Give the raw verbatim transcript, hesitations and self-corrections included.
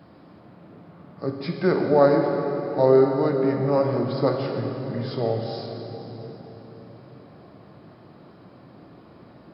A cheated wife, however, did not have such resource.